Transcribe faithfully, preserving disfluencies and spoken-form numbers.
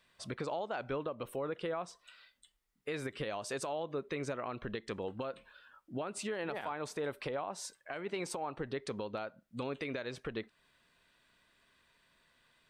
because all that build up before the chaos is the chaos. It's all the things that are unpredictable. But once you're in a yeah. final state of chaos, everything is so unpredictable that the only thing that is predictable